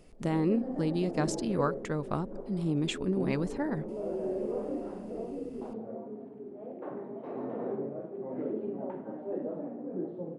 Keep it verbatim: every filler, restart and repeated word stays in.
Then Lady Augusta York drove up, and Hamish went away with her.